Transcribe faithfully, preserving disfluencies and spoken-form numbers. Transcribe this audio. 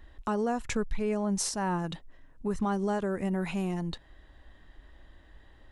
I left her pale and sad, with my letter in her hand.